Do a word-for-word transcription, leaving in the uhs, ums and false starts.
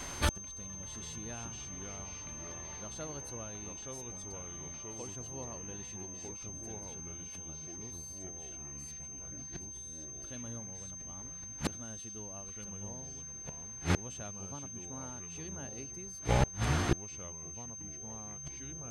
רובינשטיין עם השישייה, ועכשיו הרצועה היא ספונטנית. כל שבוע עולה לשידור כל שבוע עולה לשידור איתכם היום אורן אברהם, טכנאי השידור אריק תמור, ובשעה הקרובה אנחנו נשמע שירים מה-שמונים. ובשעה הקרובה אנחנו נשמע שירים מה